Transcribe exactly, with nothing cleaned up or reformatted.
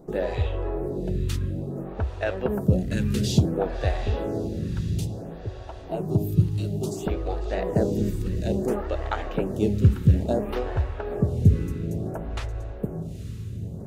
that. Ever, forever, she want that. Ever, forever, she want that. Ever, forever, but I can't give it forever.